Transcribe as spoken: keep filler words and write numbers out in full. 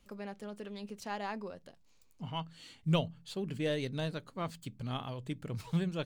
jakoby na tyhle ty domněnky třeba reagujete? Aha, no, jsou dvě, jedna je taková vtipná a o té promluvím za